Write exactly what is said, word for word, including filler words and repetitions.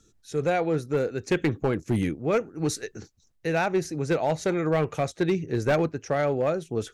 So that was the, the tipping point for you. What was it? It obviously, was it all centered around custody? Is that what the trial was? Was